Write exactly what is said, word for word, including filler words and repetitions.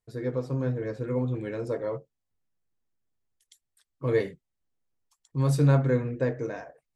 No sé qué pasó, me voy a hacerlo como si me hubieran sacado. Ok, vamos a hacer una pregunta clave.